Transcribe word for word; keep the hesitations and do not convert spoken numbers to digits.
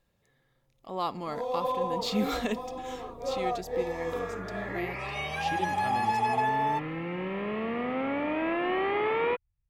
a lot more often than she would. She would just be there to listen to her rant. She didn't come in this